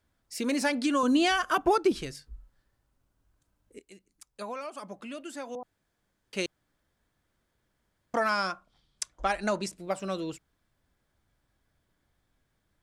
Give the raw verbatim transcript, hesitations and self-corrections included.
Σημαίνει σαν κοινωνία απότυχες. Εγώ λέω, αποκλείω τους εγώ. Και να, να πεις που πάσουν να τους